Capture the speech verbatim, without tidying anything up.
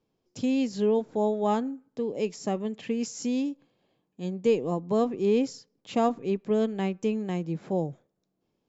T zero four one two eight seven three C and date of birth is twelve April nineteen ninety four